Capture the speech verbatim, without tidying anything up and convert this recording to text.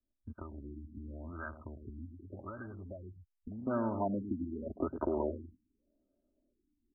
More, that's all. All right, everybody. You know how much you do that for school.